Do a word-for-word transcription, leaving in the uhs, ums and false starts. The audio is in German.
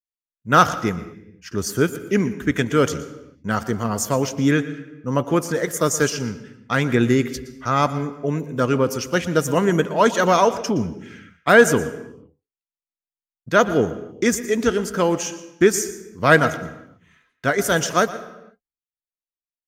Nach dem Schlusspfiff im Quick and Dirty, nach dem H S V-Spiel, nochmal kurz eine Extra-Session eingelegt haben, um darüber zu sprechen. Das wollen wir mit euch aber auch tun. Also, Dabro ist Interimscoach bis Weihnachten. Da ist ein Streit...